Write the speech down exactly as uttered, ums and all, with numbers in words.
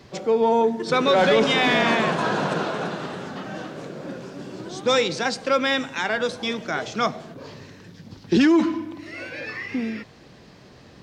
Samozřejmě. Stoj za stromem a radostně ukáž. No. Juk.